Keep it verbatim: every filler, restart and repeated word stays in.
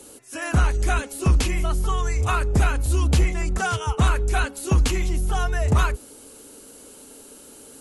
C'est l'Akatsuki, Sasori, Akatsuki, Neitara, Akatsuki, Kisame, Akatsuki.